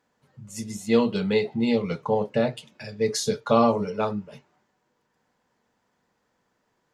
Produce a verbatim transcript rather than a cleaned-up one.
Division de maintenir le contact avec ce corps le lendemain.